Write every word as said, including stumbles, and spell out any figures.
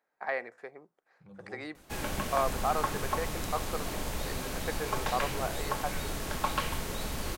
عاني فاهم، فتلاقيه اه بيتعرض لمشاكل اكتر من المشاكل اللي بيتعرض لها اي حد